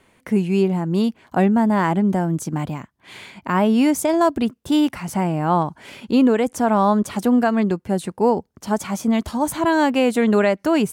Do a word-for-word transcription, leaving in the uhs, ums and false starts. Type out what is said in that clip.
그 유일함이 얼마나 아름다운지 말야. 아이유 셀러브리티 가사예요. 이 노래처럼 자존감을 높여주고 저 자신을 더 사랑하게 해줄 노래 또 있어요.